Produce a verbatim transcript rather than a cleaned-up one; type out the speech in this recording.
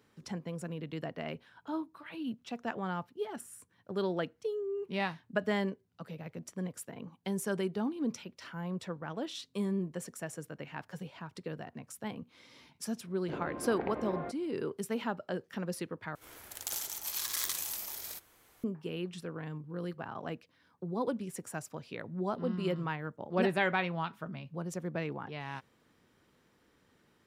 ten things I need to do that day. Oh, great. Check that one off. Yes. A little like ding. Yeah. But then, okay, I get to the next thing. And so they don't even take time to relish in the successes that they have because they have to go to that next thing. So that's really hard. So what they'll do is they have a kind of a superpower. Engage the room really well. Like, what would be successful here? What would mm. be admirable? What, what does everybody want from me? What does everybody want? Yeah.